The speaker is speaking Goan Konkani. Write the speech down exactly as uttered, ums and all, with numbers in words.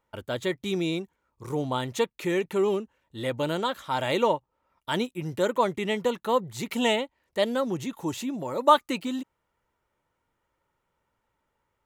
भारताच्या टिमीन रोमांचक खेळ खेळून लेबननाक हारयलो आनी इंटरकॉन्टिनेंटल कप जिखलें तेन्ना म्हजी खोशी मळबाक तेंकिल्ली.